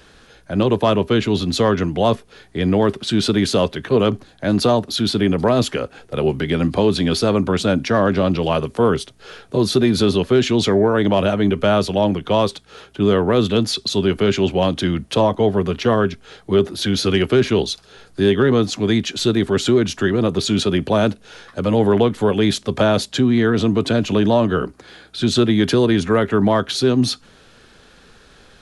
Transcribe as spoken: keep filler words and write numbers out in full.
and notified officials in Sergeant Bluff in North Sioux City, South Dakota, and South Sioux City, Nebraska, that it would begin imposing a seven percent charge on July the first. Those cities, as officials, are worrying about having to pass along the cost to their residents, so the officials want to talk over the charge with Sioux City officials. The agreements with each city for sewage treatment at the Sioux City plant have been overlooked for at least the past two years and potentially longer. Sioux City Utilities Director Mark Sims